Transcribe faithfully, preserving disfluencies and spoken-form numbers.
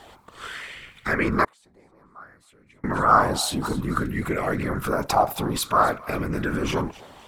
I mean, next to Damian Maya, Sergio Moraes, you could you could you could argue him for that top three spot um, in the division.